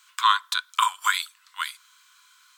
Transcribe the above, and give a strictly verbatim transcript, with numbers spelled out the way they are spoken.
Punt. Oh, wait, wait.